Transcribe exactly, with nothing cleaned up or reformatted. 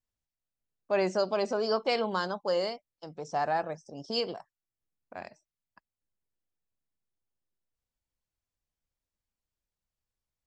Por eso, por eso digo que el humano puede empezar a restringirla, ¿sabes?